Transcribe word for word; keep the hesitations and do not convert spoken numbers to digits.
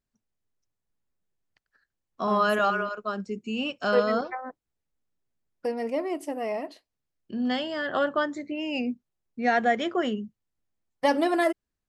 हाँ और और सही। और कौन सी थी? कोई मिल आ, गया, कोई मिल गया भी अच्छा था यार। नहीं यार, और कौन सी थी? याद आ रही है कोई? रब ने बना दी।